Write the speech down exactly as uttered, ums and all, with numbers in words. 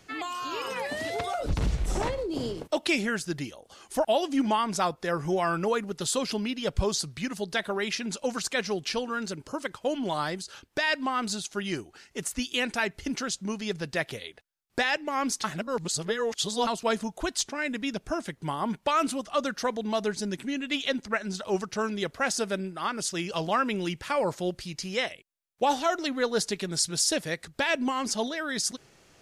Okay, here's the deal. For all of you moms out there who are annoyed with the social media posts of beautiful decorations, overscheduled children's, and perfect home lives, Bad Moms is for you. It's the anti-Pinterest movie of the decade. Bad Moms, a housewife who quits trying to be the perfect mom, bonds with other troubled mothers in the community, and threatens to overturn the oppressive and, honestly, alarmingly powerful P T A. While hardly realistic in the specific, Bad Moms hilariously...